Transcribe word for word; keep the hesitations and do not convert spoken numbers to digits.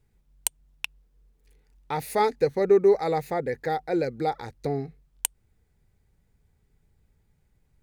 Afã teƒe ɖoɖo alafa ɖeka ele blaatɔ̃.